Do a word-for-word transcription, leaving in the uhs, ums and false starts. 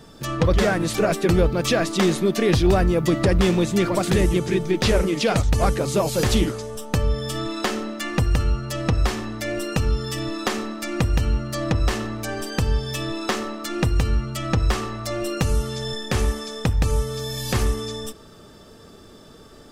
В океане страсти рвет на части изнутри, желание быть одним из них. Последний предвечерний час оказался тих.